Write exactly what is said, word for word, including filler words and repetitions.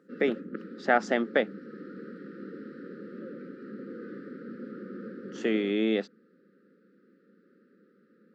pi, se hace en P. Sí, es